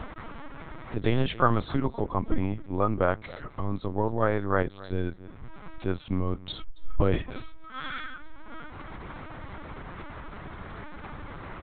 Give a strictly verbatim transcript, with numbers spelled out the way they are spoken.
The Danish pharmaceutical company, Lundbeck, owns the worldwide rights to Desmoid.